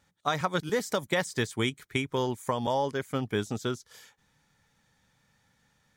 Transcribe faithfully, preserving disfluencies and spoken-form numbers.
I have a list of guests this week, people from all different businesses.